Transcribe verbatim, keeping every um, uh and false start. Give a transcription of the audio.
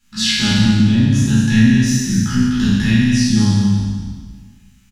Stadunuments da tennis dil club da tennis Glion.